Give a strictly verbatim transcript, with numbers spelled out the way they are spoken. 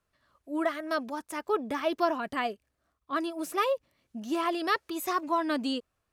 उडानमा बच्चाको डायपर हटाए अनि उसलाई ग्यालीमा पिसाब गर्न दिए।